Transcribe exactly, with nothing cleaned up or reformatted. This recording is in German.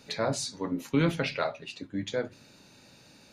wurden früher verstaatlichte Güter